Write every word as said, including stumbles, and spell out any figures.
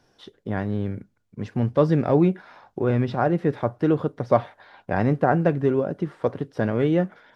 يعني مش منتظم قوي، ومش عارف يتحط له خطة صح. يعني انت عندك دلوقتي في فترة ثانوية،